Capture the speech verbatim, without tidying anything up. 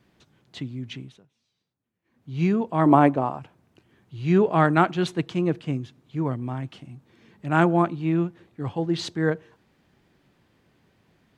to you, Jesus. You are my God. You are not just the King of Kings. You are my King. And I want you, your Holy Spirit,